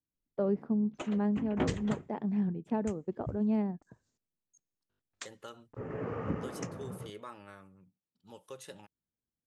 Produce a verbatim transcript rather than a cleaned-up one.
Tôi không mang theo đồ nội tạng nào để trao đổi với cậu đâu nha. Yên tâm, tôi chỉ thu phí bằng à, một câu chuyện ngắn.